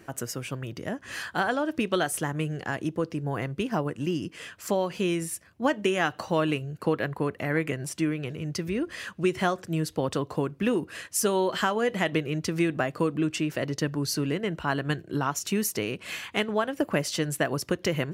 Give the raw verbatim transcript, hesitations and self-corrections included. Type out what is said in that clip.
Parts of social media, uh, a lot of people are slamming uh, Ipoh Timur M P Howard Lee for his, what they are calling, quote-unquote, arrogance during an interview with health news portal Code Blue. So Howard had been interviewed by Code Blue chief editor Bu Sulin in Parliament last Tuesday, and one of the questions that was put to him